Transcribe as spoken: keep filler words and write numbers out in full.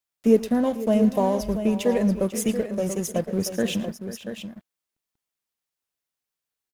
The Eternal Flame Balls were featured in the book Secret Places by Bruce Kirschner.